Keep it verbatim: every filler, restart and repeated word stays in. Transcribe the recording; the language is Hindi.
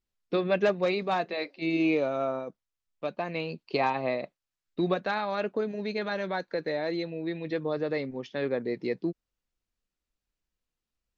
तो मतलब वही बात है कि अ, पता नहीं क्या है। तू बता और कोई मूवी के बारे में बात करते हैं यार, ये मूवी मुझे बहुत ज्यादा इमोशनल कर देती है। तू